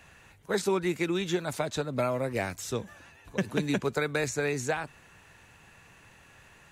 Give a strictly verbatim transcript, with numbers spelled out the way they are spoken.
Questo vuol dire che Luigi ha una faccia da bravo ragazzo, quindi potrebbe essere esatto.